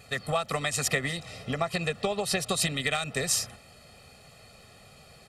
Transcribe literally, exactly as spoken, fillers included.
De cuatro meses que vi, la imagen de todos estos inmigrantes